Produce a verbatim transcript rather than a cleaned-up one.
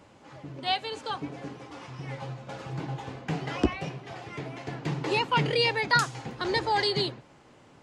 दे फिर इसको। ये फट रही है बेटा, हमने फोड़ी दी।